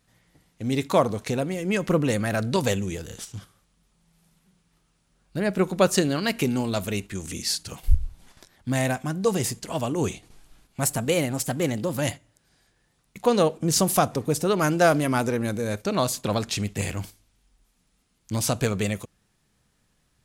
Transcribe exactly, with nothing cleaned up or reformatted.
E mi ricordo che la mia, il mio problema era: dov'è lui adesso? La mia preoccupazione non è che non l'avrei più visto, ma era: ma dove si trova lui? Ma sta bene, non sta bene, dov'è? E quando mi sono fatto questa domanda, mia madre mi ha detto: no, si trova al cimitero. Non sapeva bene cosa.